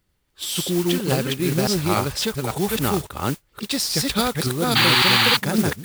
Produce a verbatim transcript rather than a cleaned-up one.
سکوٗلٕچ لایبریری منٛز حالت چھےٚ خوفناک، یہِ چھےٚ سٮ۪ٹھاہ غٲر معتبر گنٛدٕ